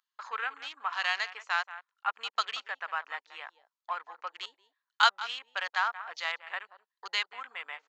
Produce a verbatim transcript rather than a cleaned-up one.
خرم نے مہارانا کے ساتھ اپنی پگڑی کا تبادلہ کیا اور وہ پگڑی اب بھی پرتاپ عجائب گھر ادے پور میں محفوظ